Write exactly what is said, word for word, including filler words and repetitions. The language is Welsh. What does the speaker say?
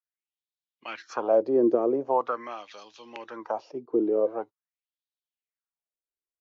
Mae'r teledu yn dal i fod yma fel fy mod yn gallu gwylio rygbi.